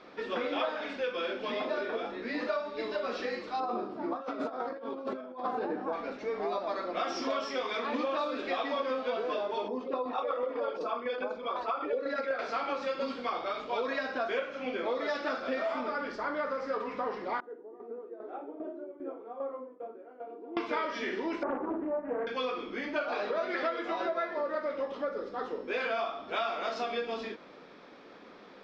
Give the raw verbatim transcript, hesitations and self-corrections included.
ვიზა უკითხება შეიწყალა მაშინ საქართველოს მოახსენებს მაგას ჩვენ ვილაპარაკობთ რა შუაშია ვერ რუსთავის კეთილდღეობა რუსთავის აბა როგორ სამი ათასი გმა სამასი ათასი გმა განსხვავებული ორი ათასი ვერ წმუნდე ორი ათასი თექვსმეტი სამი ათასია რუსთავში რუსთავში რუსთავში ყველა ვინ დაწერა რომელი ხელისუფლება იყო ორი ათას თოთხმეტ წელს კაცო მე რა რა რა სამი ათასი